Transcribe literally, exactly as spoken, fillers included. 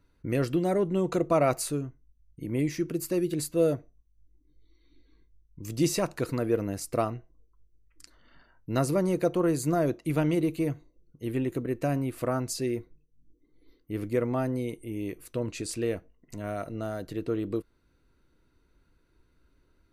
международную корпорацию, имеющую представительство в десятках, наверное, стран, название которой знают и в Америке, и в Великобритании, и Франции, и в Германии, и в том числе на территории бывшей